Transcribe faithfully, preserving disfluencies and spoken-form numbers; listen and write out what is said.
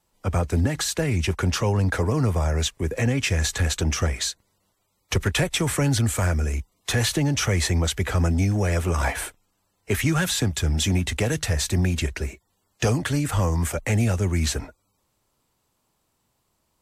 about the next stage of controlling coronavirus with N H S Test and Trace. To protect your friends and family, testing and tracing must become a new way of life. If you have symptoms, you need to get a test immediately. Don't leave home for any other reason.